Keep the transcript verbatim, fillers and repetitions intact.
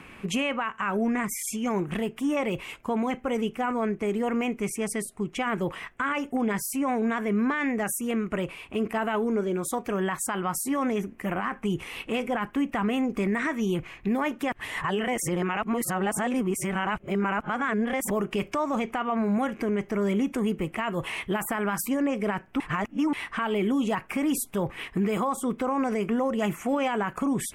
lleva a una acción, requiere, como he predicado anteriormente, si has escuchado, hay una acción, una demanda siempre en cada uno de nosotros. La salvación es gratis, es gratuitamente, nadie, no hay que porque todos estábamos muertos en nuestros delitos y pecados. La salvación es gratuita. Aleluya, Cristo dejó su trono de gloria y fue a la cruz